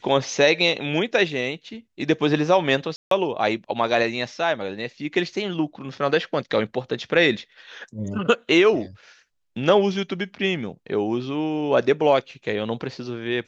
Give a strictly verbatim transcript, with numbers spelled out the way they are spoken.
conseguem muita gente e depois eles aumentam esse valor. Aí uma galerinha sai, uma galerinha fica, eles têm lucro no final das contas, que é o importante pra eles. É, Eu é. não uso o YouTube Premium, eu uso o ADBlock, que aí eu não preciso ver